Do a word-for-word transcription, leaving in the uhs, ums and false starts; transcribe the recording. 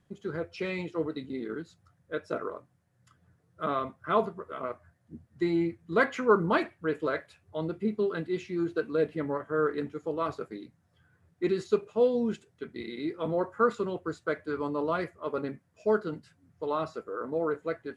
to have changed over the years, et cetera. Um, how the, uh, the lecturer might reflect on the people and issues that led him or her into philosophy. It is supposed to be a more personal perspective on the life of an important philosopher, a more reflective